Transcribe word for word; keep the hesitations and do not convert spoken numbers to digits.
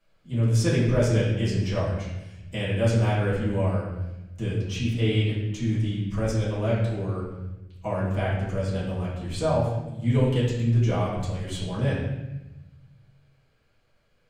You know, the sitting president is in charge, and it doesn't matter if you are the chief aide to the president-elect or are in fact the president-elect yourself. You don't get to do the job until you're sworn in.